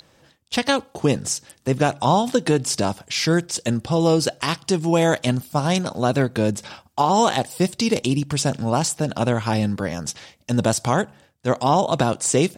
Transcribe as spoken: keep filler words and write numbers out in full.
Check out Quince. They've got all the good stuff, shirts and polos, activewear, and fine leather goods, all at fifty to eighty percent less than other high-end brands. And the best part? They're all about safe,